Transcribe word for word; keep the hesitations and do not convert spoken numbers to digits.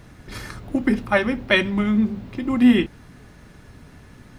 กูปิดไฟไม่เป็นมึงคิดดูดิ